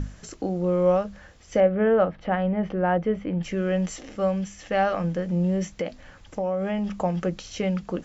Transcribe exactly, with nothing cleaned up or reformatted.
Overall, several of China's largest insurance firms fell on the news that foreign competition could